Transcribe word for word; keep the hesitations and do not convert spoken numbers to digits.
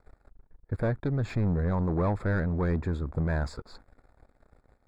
Effect of machinery on the welfare and wages of the masses.